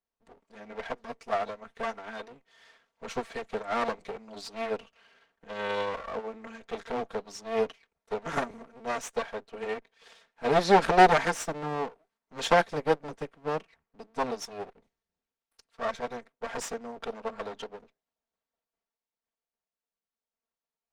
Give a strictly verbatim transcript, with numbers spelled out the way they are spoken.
يعني بحب أطلع على مكان عالي وأشوف هيك العالم كأنه صغير، أو إنه هيك الكوكب صغير تمام، الناس تحت وهيك. هيجي يخليني أحس إنه مشاكلي قد ما تكبر بتضل صغيرة، فعشان هيك بحس إنه ممكن أروح على جبل.